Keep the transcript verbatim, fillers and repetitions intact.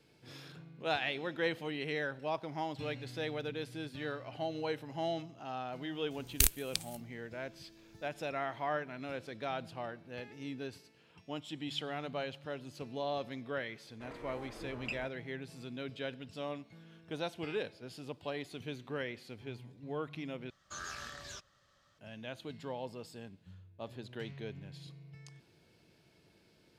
Well, hey, we're grateful you're here. Welcome home, as we like to say, whether this is your home away from home. Uh, we really want you to feel at home here. That's that's at our heart, and I know that's at God's heart, that he just wants you to be surrounded by his presence of love and grace. And that's why we say when we gather here, this is a no judgment zone, because that's what it is. This is a place of his grace, of his working, of his, and that's what draws us in, of his great goodness.